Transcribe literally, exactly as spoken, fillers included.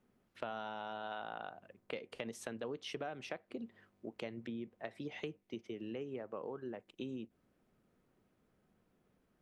فكان السندوتش بقى مشكل، وكان بيبقى فيه حتة اللي هي بقول لك ايه،